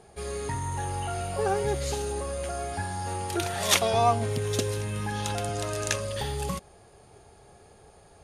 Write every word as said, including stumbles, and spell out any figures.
Tolong.